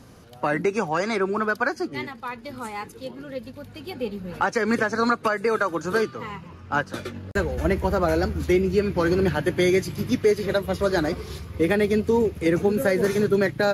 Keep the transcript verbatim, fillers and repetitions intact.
Per day কি হয় না এরকম কোনো ব্যাপার আছে কি? না না পার ডে হয়, আজকে এগুলো রেডি করতে গিয়ে দেরি হয়ে গেছে। আচ্ছা এমনি তাছাড়া তোমরা পার ডে ওটা করছো তাই তো? হ্যাঁ। আচ্ছা দেখো অনেক কথা বাড়ালাম, দেন গিয়ে আমি পরে কিন্তু আমি হাতে পেয়ে গেছি। কি কি পেয়েছি সেটা ফার্স্ট অফ অল জানাই। এখানে কিন্তু এরকম সাইজের কিন্তু তুমি একটা